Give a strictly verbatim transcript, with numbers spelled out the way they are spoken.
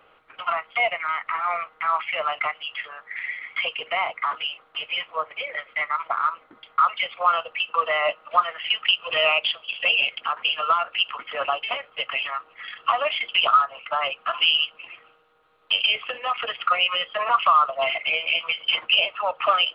what I said, and I, I don't I don't feel like I need to take it back. I mean, it is what it is, and I'm I'm I'm just one of the people that one of the few people that actually say it. I mean, a lot of people feel like that's sick of him. Like, let's just be honest. Like, I mean, it, it's enough of the screaming. It's enough of all of that, and, and it's just getting to a point